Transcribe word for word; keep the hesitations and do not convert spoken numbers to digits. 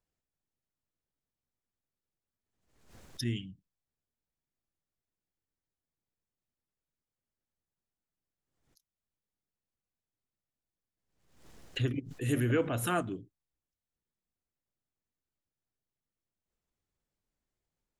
Sim. Revi- Reviver o passado?